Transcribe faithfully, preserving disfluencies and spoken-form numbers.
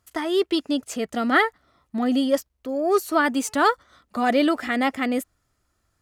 स्थायी पिकनिक क्षेत्रमा मैले यस्तो स्वादिष्ट घरेलु खाना खाने